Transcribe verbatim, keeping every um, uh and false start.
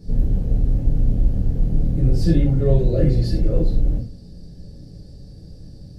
In the city, we got all the lazy seagulls.